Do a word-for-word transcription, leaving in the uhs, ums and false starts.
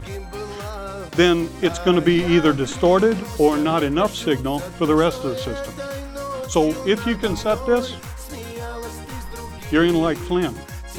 then it's going to be either distorted or not enough signal for the rest of the system. So if you can set this, you're in like Flynn.